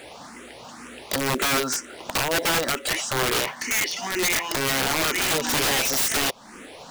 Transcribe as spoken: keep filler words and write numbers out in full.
Because all the way up to forty, and I'm gonna pay for that to stay.